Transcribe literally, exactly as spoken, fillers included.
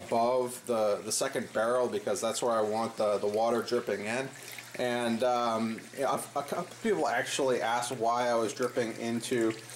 above the, the second barrel because that's where I want the, the water dripping in. And um, a, a couple people actually asked why I was dripping into